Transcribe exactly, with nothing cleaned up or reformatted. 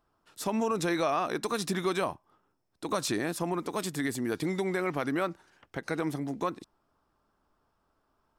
선물은 저희가 똑같이 드릴 거죠? 똑같이 선물은 똑같이 드리겠습니다. 딩동댕을 받으면 백화점 상품권